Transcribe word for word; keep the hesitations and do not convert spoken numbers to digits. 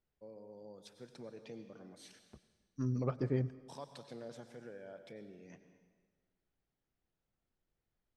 اه سافرت مرتين برا مصر. مم، رحت فين؟ مخطط ان انا اسافر تاني يعني.